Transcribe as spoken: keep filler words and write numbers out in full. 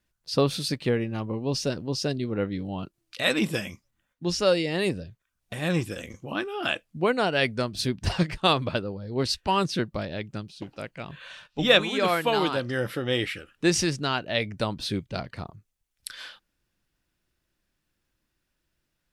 Social security number. We'll send. We'll send you whatever you want. Anything. We'll sell you anything. Anything. Why not? We're not egg dump soup dot com, by the way. We're sponsored by egg dump soup dot com. But yeah, we, we are forward not, them your information. This is not egg dump soup dot com.